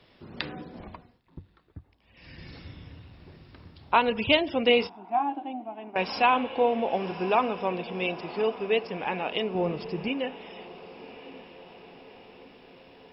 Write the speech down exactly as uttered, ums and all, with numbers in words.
Aan het begin van deze vergadering, waarin wij samenkomen om de belangen van de gemeente Gulpen-Wittem en haar inwoners te dienen,